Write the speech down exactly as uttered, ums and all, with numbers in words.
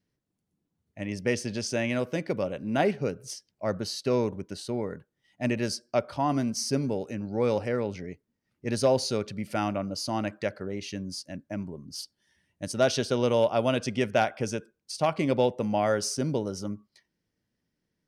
And he's basically just saying, you know, think about it. Knighthoods are bestowed with the sword, and it is a common symbol in royal heraldry. It is also to be found on Masonic decorations and emblems. And so that's just a little, I wanted to give that because it's talking about the Mars symbolism.